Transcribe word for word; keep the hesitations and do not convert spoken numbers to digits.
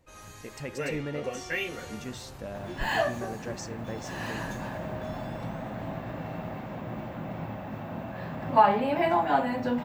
It takes right. two minutes. You just uh, put your email address in, basically. 와, 알림 해놓으면은 좀